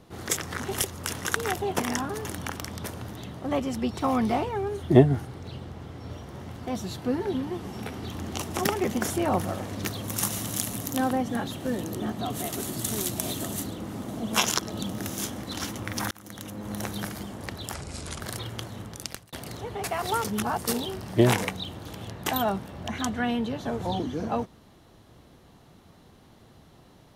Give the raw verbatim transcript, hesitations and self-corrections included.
Yeah, there they are. Well, they just be torn down. Yeah. There's a spoon. I wonder if it's silver. No, that's not a spoon. I thought that was a spoon handle. Yeah, they got lots of lots in them. Yeah. Oh, hydrangeas. Or, oh, yeah. Oh.